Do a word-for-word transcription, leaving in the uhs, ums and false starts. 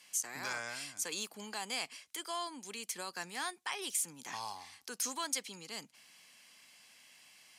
있어요. 네. 그래서 이 공간에 뜨거운 물이 들어가면 빨리 익습니다. 아. 또 두 번째 비밀은